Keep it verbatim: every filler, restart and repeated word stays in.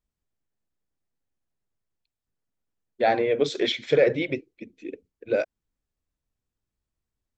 يعني بص الفرق دي بت... بت...